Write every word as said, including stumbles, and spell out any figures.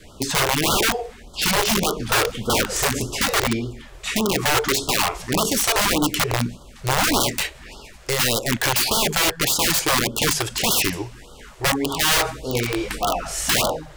is to allow changing the, the, the sensitivity to evoked response. And this is something we can mimic and, and control very precisely in a piece of tissue where we have a uh, cell